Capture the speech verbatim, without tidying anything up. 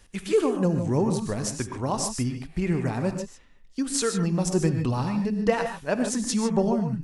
If you don't know Rosebreast the Grosbeak, Peter Rabbit, you certainly must have been blind and deaf ever since you were born.